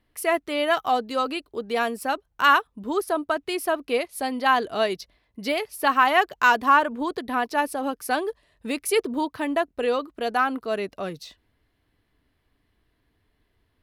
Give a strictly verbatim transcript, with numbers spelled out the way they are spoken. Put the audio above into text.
एक सए तेरह औद्योगिक उद्यानसब आ भू सम्पत्तिसब के संजाल अछि जे सहायक आधारभूत ढांचासभक सङ्ग विकसित भूखण्डक प्रयोग प्रदान करैत अछि।